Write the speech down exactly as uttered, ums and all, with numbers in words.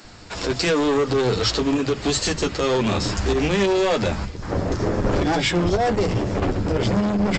Те выводы, чтобы не допустить, это у нас. И мы у влада. Наши влады должны немножко